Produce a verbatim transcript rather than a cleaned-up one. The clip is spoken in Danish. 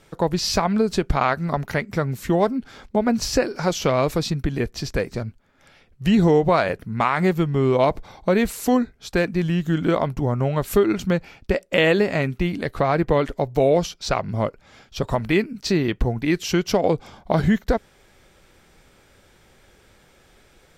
Så går vi samlet til parken omkring klokken fjorten, hvor man selv har sørget for sin billet til stadion. Vi håber, at mange vil møde op, og det er fuldstændig ligegyldigt, om du har nogen at følges med, da alle er en del af Kvartibolt og vores sammenhold. Så kom ind til punkt et Søtorvet og hyg dig.